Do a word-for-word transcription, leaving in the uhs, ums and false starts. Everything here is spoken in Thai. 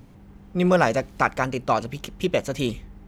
นี่เมื่อไหร่จะตัดการติดต่อจากพี่พี่เป็ดสักที